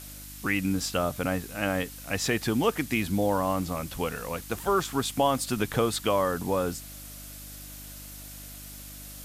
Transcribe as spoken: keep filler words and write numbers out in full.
reading this stuff, and I and I, I say to him, look at these morons on Twitter. Like, the first response to the Coast Guard was,